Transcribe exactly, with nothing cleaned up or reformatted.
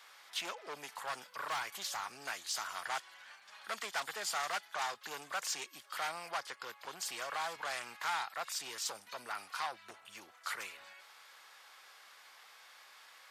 เชื้อโอมิครอนรายที่สามในสหรัฐรัฐมนตรีต่างประเทศสหรัฐกล่าวเตือนรัสเซียอีกครั้งว่าจะเกิดผลเสียร้ายแรงถ้ารัสเซียส่งกำลังเข้าบุกยูเครน